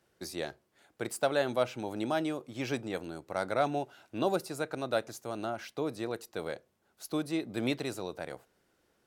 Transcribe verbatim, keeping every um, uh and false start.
Друзья, представляем вашему вниманию ежедневную программу «Новости законодательства» на «Что делать ТВ». В студии Дмитрий Золотарев.